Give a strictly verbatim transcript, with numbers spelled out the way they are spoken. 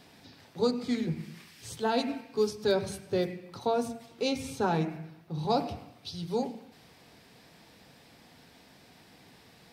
Recul, slide, coaster, step, cross et side. Rock, pivot.